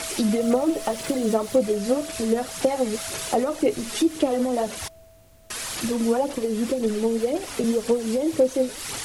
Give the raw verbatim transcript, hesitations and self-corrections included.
Ils demandent à ce que les impôts des autres leur servent, alors qu'ils quittent carrément la France. Donc voilà pour les Gitanes de Montgay, et ils reviennent quand c'est